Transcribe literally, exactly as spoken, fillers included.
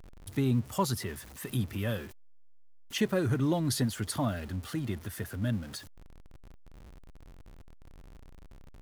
being positive for E P O. Chippo had long since retired and pleaded the Fifth Amendment.